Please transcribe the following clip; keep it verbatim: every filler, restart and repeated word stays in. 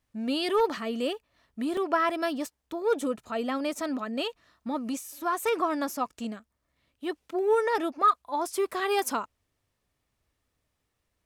मेरो भाइले मेरो बारेमा यस्तो झुट फैलाउनेछन् भन्ने म विश्वासै गर्न सक्तिनँ। यो पूर्ण रूपमा अस्वीकार्य छ।